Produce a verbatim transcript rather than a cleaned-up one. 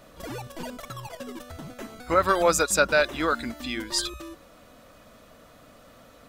Whoever it was that said that, you are confused.